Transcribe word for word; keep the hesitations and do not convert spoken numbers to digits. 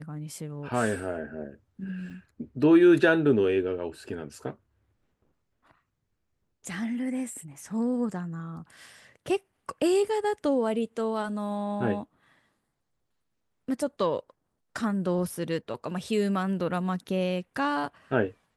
映画にしろ。はいはいはい。うん、どういうジャンルの映画がお好きなんですか？ジャンルですね。そうだな。結構映画だと割とあはい。のーまあ、ちょっと感動するとか、まあ、ヒューマンドラマ系か、はい。